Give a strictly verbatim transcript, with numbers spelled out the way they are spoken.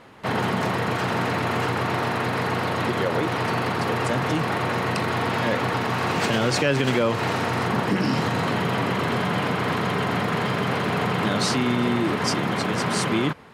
Give you a weight so it's empty. Alright, so now this guy's gonna go. Now see, let's see, let's get some speed.